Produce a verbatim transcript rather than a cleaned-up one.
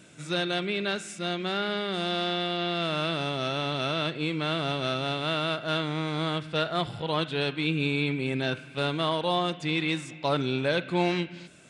نزل من السماء ماء فأخرج به من الثمرات رزقا لكم